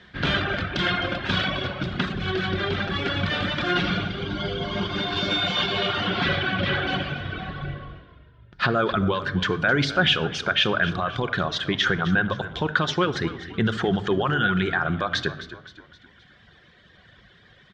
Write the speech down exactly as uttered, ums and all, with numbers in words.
Hello and welcome to a very special Special Empire podcast featuring a member of podcast royalty in the form of the one and only Adam Buxton.